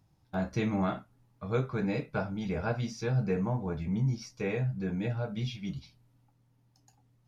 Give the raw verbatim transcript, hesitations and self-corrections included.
Un témoin reconnaît parmi les ravisseurs des membres du ministère de Merabichvili.